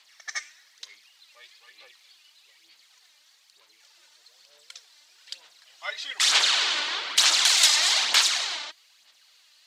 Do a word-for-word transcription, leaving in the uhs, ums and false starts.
Wait, wait, wait. Alright, shoot him.